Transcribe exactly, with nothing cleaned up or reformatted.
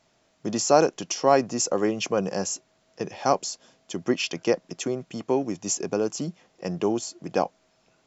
we decided to try this arrangement as it helps to bridge the gap between people with disability and those without